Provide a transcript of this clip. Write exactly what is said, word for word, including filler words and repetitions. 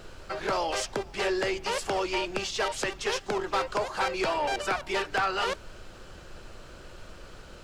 Grosz, kupię lady swojej misia, przecież kurwa kocham ją. Zapierdalam